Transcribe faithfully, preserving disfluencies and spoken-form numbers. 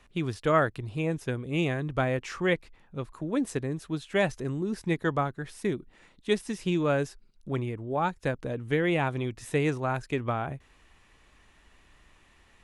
He was dark and handsome and, by a trick of coincidence, was dressed in loose knickerbocker suit, just as he was when he had walked up that very avenue to say his last goodbye.